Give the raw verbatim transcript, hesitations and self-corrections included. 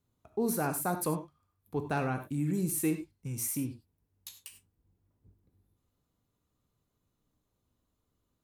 ụzọ asatọ pụtara iri ise na isii.